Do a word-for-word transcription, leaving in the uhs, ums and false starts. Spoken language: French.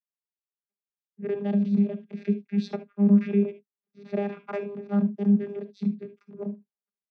de la vie a fait que ça plongeait vers une vingtaine de petits de tout long.